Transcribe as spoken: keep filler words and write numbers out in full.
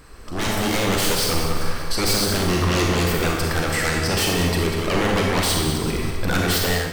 read the English system, so this is going to be a great way for them to kind of transition into it a little bit more smoothly and understand